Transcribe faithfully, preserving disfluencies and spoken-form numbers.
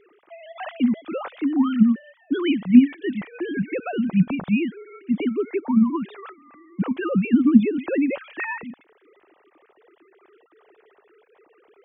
Não existe distância para nos impedir de ter você conosco, não pelo menos no dia do seu aniversário.